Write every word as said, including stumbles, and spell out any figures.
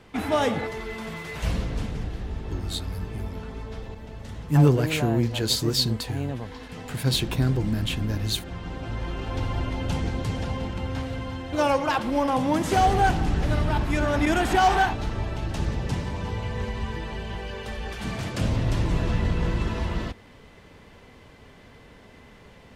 Fight. In the lecture we just listened to, Professor Campbell mentioned that his... I'm gonna wrap one on one shoulder, I'm gonna wrap the other on the other shoulder.